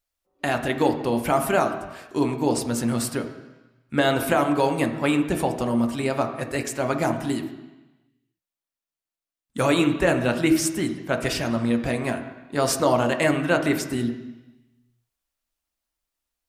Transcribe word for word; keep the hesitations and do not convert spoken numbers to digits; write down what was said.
äter gott och framförallt umgås med sin hustru. Men framgången har inte fått honom att leva ett extravagant liv. Jag har inte ändrat livsstil för att jag tjänar mer pengar. Jag har snarare ändrat livsstil